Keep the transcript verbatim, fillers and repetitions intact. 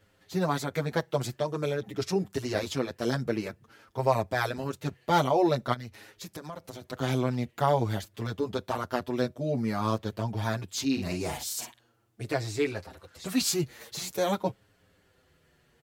Siinä vaiheessa kävin katsomassa, että onko meillä nyt niin sumpteliä isolle, että lämpöliä kovalla päälle. Mä muistin, että päällä ollenkaan, niin sitten Martta sanoi, että kun hänellä on niin kauheasti, tulee tuntuu, että alkaa tulleen kuumia aaltoja, että onko hän nyt siinä iässä. Mitä se sillä tarkoitti? No vissi, se sitten alkoi